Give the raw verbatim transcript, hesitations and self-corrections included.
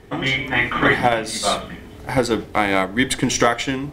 has has a, a uh, Reeves Construction